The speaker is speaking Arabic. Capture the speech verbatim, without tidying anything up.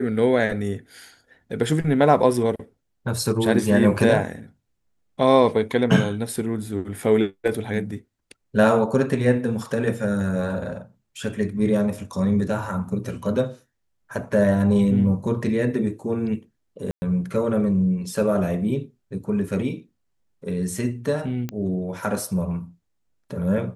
اللي هو يعني بشوف ان الملعب اصغر، نفس مش الرولز عارف يعني ايه بتاع وكده. يعني. اه بتكلم على نفس الرولز والفاولات والحاجات دي. لا، هو كرة اليد مختلفة بشكل كبير يعني في القوانين بتاعها عن كرة القدم. حتى يعني مم. إنه كرة اليد بتكون متكونة من سبع لاعبين لكل فريق، آه، ستة مم. وحارس مرمى. تمام.